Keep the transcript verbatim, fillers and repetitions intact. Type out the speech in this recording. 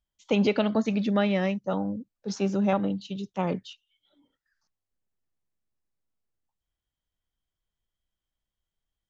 Tem dia que eu não consigo ir de manhã, então preciso realmente ir de tarde.